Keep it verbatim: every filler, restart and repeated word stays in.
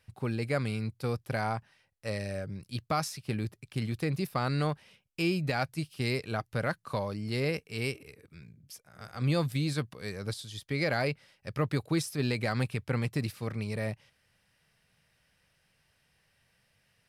collegamento tra eh, i passi che, che gli utenti fanno e i dati che l'app raccoglie, e a mio avviso, adesso ci spiegherai, è proprio questo il legame che permette di fornire